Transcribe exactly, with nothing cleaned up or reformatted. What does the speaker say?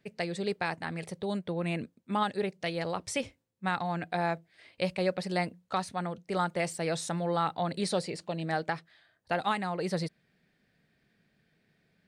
yrittäjyys ylipäätään, miltä se tuntuu, niin mä oon yrittäjien lapsi. Mä oon ö, ehkä jopa silleen kasvanut tilanteessa, jossa mulla on isosisko nimeltä, tai aina ollut isosisko